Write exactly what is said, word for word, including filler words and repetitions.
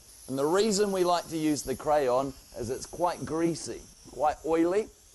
And the reason we like to use the crayon is it's quite greasy, quite oily,